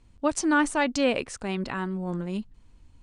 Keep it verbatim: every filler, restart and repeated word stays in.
"What a nice idea!" exclaimed Anne warmly.